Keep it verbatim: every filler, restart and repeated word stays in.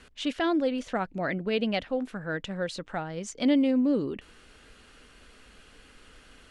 She found Lady Throckmorton waiting at home for her to her surprise, in a new mood.